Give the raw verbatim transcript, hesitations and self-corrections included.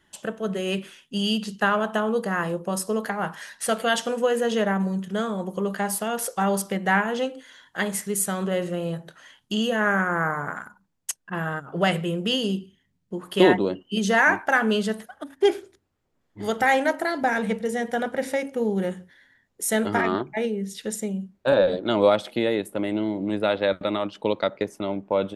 para poder ir de tal a tal lugar. Eu posso colocar lá. Só que eu acho que eu não vou exagerar muito, não. Eu vou colocar só as- a hospedagem, a inscrição do evento e a, a, o Airbnb, porque Tudo, é. aí já, para mim, já tá- vou estar indo a trabalho, representando a prefeitura, sendo pago Aham. para isso, tipo assim. É, não, eu acho que é isso. Também não, não exagera na hora de colocar, porque senão pode